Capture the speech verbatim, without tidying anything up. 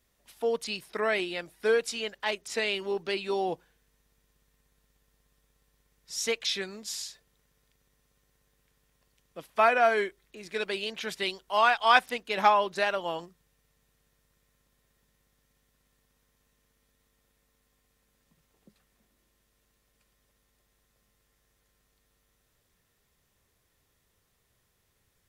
forty-three, and thirty and eighteen will be your sections. The photo is going to be interesting. I, I think it holds out along.